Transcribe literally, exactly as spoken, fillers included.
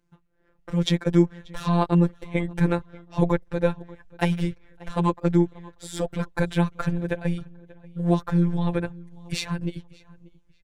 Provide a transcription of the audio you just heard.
Project ꯑꯗꯨ ꯊꯥ ꯑꯃ ꯊꯦꯡꯊꯅ ꯍꯧꯒꯠꯄꯗ ꯑꯩꯒꯤ ꯊꯕꯛ ꯑꯗꯨ ꯁꯣꯛꯂꯛꯀꯗ꯭ꯔꯥ ꯈꯟꯕꯗ ꯑꯩ ꯋꯥꯈꯜ ꯋꯥꯕꯅ ꯏꯁꯥ ꯅꯤꯛꯏ꯫